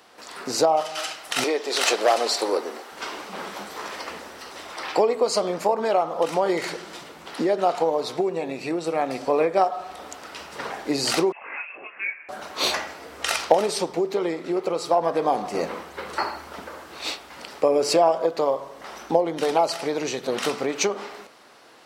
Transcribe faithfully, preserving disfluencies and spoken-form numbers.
za dvije tisuće dvanaestu godinu. Koliko sam informiran od mojih jednako zbunjenih i uzrujanih kolega iz drugih, oni su putili jutros vama demantije. Pa vas ja, eto, molim da i nas pridružite u tu priču.